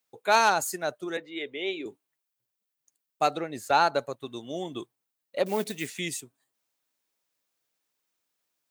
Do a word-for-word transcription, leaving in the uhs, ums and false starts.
colocar assinatura de e-mail padronizada para todo mundo é muito difícil.